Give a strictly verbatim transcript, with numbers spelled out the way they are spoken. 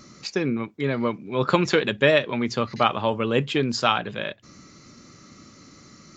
You know, we'll come to it in a bit when we talk about the whole religion side of it.